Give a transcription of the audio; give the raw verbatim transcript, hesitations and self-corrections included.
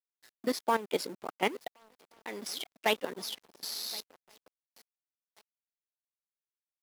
This point is important. Understand, try to understand this.